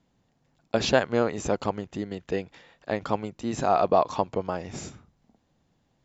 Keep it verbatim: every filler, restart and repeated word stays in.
a shared meal is a committee meeting and committees are about compromise